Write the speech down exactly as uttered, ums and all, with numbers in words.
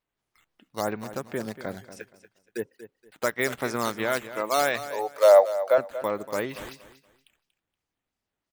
Vale muito a pena, cara. Você tá querendo fazer uma viagem pra lá, é? Ou pra algum canto fora do país?